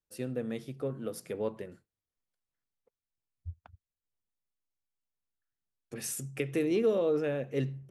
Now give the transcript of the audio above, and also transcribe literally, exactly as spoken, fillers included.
de México, los que voten. Pues, ¿qué te digo? O sea, el